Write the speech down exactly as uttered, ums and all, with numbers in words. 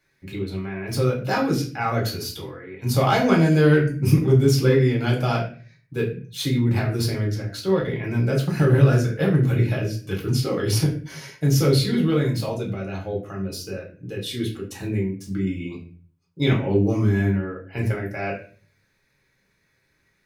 He was a man, and so that that was Alex's story, and so I went in there with this lady, and I thought that she would have the same exact story, and then that's when I realized that everybody has different stories, and so she was really insulted by that whole premise that that she was pretending to be, you know, a woman or anything like that.